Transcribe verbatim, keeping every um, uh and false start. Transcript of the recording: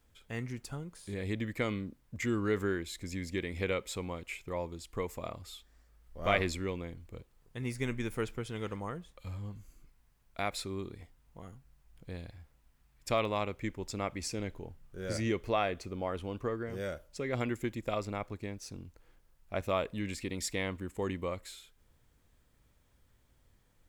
Andrew Tunks? Yeah, he had to become Drew Rivers because he was getting hit up so much through all of his profiles wow. by his real name. But and he's gonna be the first person to go to Mars? Um, absolutely. Wow. Yeah. He taught a lot of people to not be cynical because yeah. he applied to the Mars One program. Yeah. It's like one hundred fifty thousand applicants, and I thought you're just getting scammed for your forty bucks.